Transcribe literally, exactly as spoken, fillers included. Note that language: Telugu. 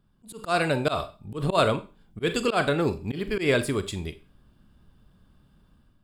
మంచు కారణంగా బుధవారం వెతుకులాటను నిలిపివేయాల్సి వచ్చింది.